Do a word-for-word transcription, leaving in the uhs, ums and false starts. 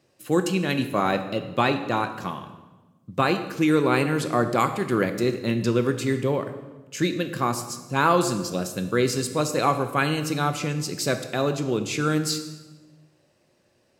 fourteen ninety-five at Byte dot com. Byte clear liners are doctor-directed and delivered to your door. Treatment costs thousands less than braces, plus they offer financing options, accept eligible insurance.